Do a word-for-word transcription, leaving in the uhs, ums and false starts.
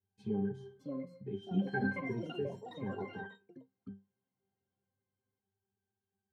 de jícaras tristes se agotó.